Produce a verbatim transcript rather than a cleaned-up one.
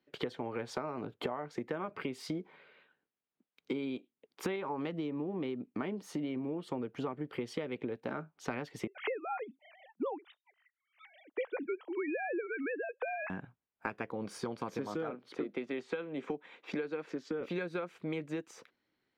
puis qu'est-ce qu'on ressent dans notre cœur. C'est tellement précis. Et, tu sais, on met des mots, mais même si les mots sont de plus en plus précis avec le temps, ça reste que c'est... à ta condition de santé c'est mentale. C'est ça. T'es, t'es le seul, il faut... Philosophe, c'est ça. Philosophe, médite.